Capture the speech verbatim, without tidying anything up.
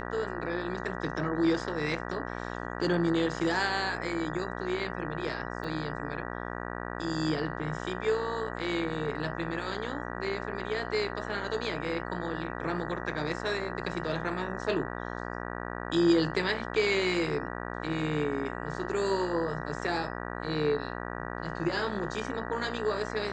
realmente no estoy tan orgulloso de esto, pero en mi universidad eh, yo estudié enfermería, soy enfermero, y al principio, eh, en los primeros años de enfermería te pasan anatomía, que es como el ramo corta cabeza de, de casi todas las ramas de salud. Y el tema es que eh, nosotros, o sea, eh, estudiábamos muchísimo con un amigo, a veces